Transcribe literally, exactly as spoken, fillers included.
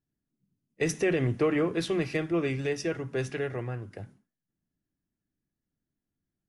Este eremitorio es un ejemplo de iglesia rupestre románica.